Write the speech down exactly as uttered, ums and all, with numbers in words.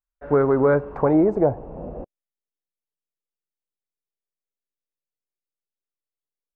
where we were twenty years ago.